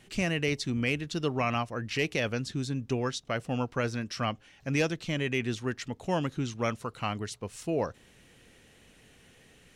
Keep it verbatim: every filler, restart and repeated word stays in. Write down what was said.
Candidates who made it to the runoff are Jake Evans, who's endorsed by former President Trump, and the other candidate is Rich McCormick, who's run for Congress before.